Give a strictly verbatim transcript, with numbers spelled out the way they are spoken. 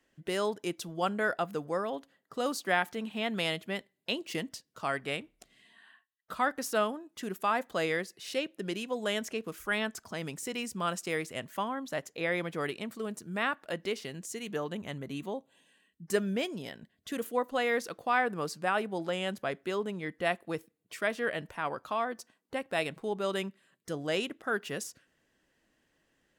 build its Wonder of the World, close drafting, hand management, ancient card game. Carcassonne, two to five players, shape the medieval landscape of France, claiming cities, monasteries, and farms. That's area majority influence, map addition, city building, and medieval. Dominion, two to four players, acquire the most valuable lands by building your deck with treasure and power cards, deck bag and pool building. Delayed purchase,